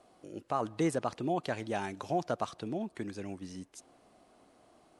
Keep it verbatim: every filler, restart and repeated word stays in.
On parle des appartements car il y a un grand appartement que nous allons visiter